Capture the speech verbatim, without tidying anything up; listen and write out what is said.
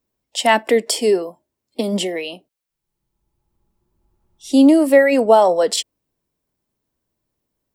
Chapter two. Injury. He knew very well what she